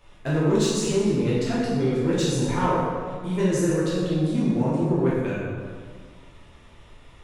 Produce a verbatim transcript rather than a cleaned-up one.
And the witches came to me and tempted me with riches and power, even as they were tempting you while you were with them.